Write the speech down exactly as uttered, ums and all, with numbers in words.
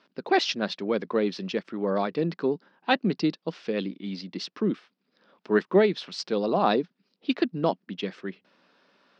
The question as to whether Graves and Jeffrey were identical admitted of fairly easy disproof, for if Graves was still alive, he could not be Jeffrey.